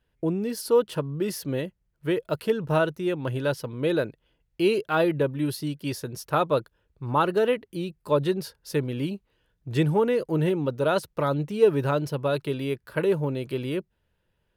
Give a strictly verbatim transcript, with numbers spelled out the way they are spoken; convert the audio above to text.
उन्नीस सौ छब्बीस में, वे अखिल भारतीय महिला सम्मेलन, एआईडब्ल्यूसी की संस्थापक मार्गरेट ई. कजिन्स से मिलीं, जिन्होंने उन्हें मद्रास प्रांतीय विधानसभा के लिए खड़े होने के लिए।